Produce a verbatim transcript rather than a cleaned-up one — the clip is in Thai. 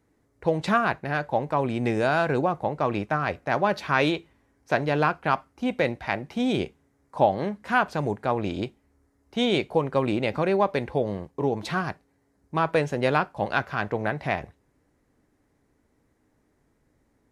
ธงชาตินะฮะของเกาหลีเหนือหรือว่าของเกาหลีใต้แต่ว่าใช้สัญลักษณ์ครับที่เป็นแผนที่ของคาบสมุทรเกาหลีที่คนเกาหลีเนี่ยเขาเรียกว่าเป็นธงรวมชาติมาเป็นสัญลักษณ์ของอาคารตรงนั้นแทน